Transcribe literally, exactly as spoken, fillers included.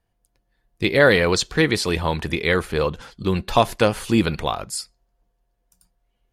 The area was previously home to the airfield Lundtofte Flyveplads.